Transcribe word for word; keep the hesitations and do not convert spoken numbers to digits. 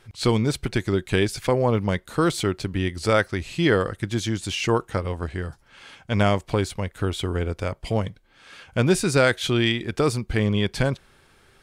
So in this particular case, if I wanted my cursor to be exactly here, I could just use the shortcut over here. And now I've placed my cursor right at that point. And this is actually, it doesn't pay any attention.